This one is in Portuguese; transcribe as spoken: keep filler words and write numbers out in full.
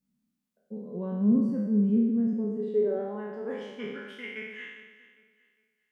O o anúncio é bonito, mas quando você chega lá não é tudo aquilo que